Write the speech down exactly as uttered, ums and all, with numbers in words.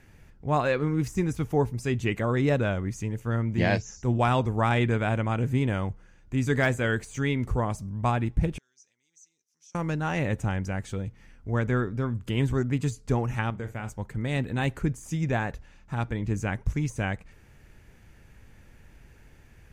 Well, I mean, we've seen this before from, say, Jake Arrieta. We've seen it from the yes. the wild ride of Adam Ottavino. These are guys that are extreme cross-body pitchers. And we've seen it from Sean Manaea at times, actually, where there there are games where they just don't have their fastball command, and I could see that happening to Zach Plesac.